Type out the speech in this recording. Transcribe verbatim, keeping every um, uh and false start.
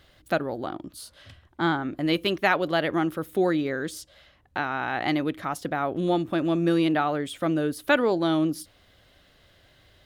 federal loans. Um, and they think that would let it run for four years, uh, and it would cost about one point one million dollars from those federal loans.